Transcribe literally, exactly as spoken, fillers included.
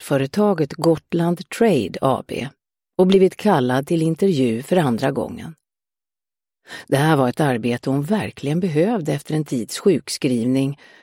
transportföretaget Gotland Trade A B och blivit kallad till intervju för andra gången. Det här var ett arbete hon verkligen behövde efter en tids sjukskrivning